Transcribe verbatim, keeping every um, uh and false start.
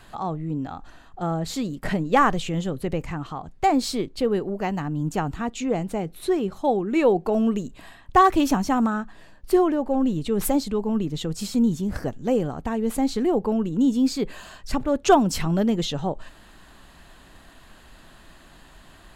奥运呢，呃，是以肯亚的选手最被看好，但是这位乌干达名将他居然在最后六公里，大家可以想象吗？最后六公里，也就是三十多公里的时候，其实你已经很累了，大约三十六公里，你已经是差不多撞墙的那个时候。